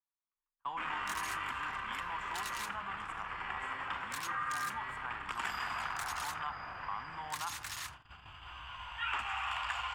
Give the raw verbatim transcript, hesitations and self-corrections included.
香りも強すぎず、家の焼酎などに使っています。入浴剤にも使えるようです。そんな万能な